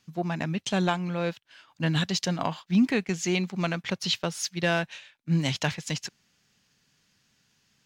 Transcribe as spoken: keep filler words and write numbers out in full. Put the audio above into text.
wo mein Ermittler langläuft. Und dann hatte ich dann auch Winkel gesehen, wo man dann plötzlich was wieder, hm, ich darf jetzt nicht zu